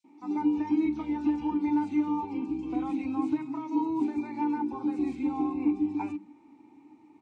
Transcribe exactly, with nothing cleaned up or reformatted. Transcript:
técnico y el de fulminación, pero si no se produce se gana por decisión.